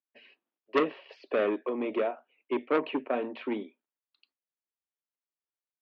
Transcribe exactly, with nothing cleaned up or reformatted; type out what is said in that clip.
Death spell Omega et Porcupine Tree.